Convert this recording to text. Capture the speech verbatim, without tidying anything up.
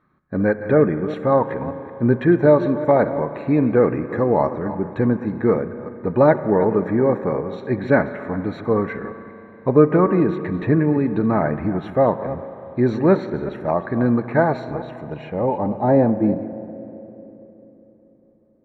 and that Doty was Falcon. In the two thousand five book he and Doty co-authored with Timothy Good, The Black World of U F Os Exempt from Disclosure. Although Doty has continually denied he was Falcon, he is listed as Falcon in the cast list for the show on I M D B.